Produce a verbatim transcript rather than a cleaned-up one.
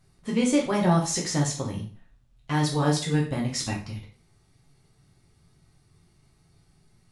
The visit went off successfully, as was to have been expected.